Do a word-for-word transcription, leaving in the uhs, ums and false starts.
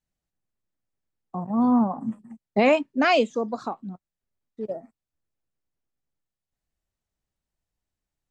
哦，哎，那也说不好呢。是，